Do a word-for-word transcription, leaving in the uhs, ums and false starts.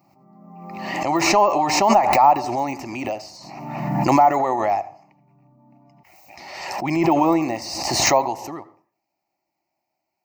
And we're shown, we're shown that God is willing to meet us no matter where we're at. We need a willingness to struggle through.